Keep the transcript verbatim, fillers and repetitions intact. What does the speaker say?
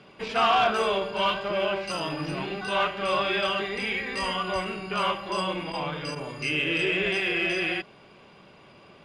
সারপথ সংকট অতি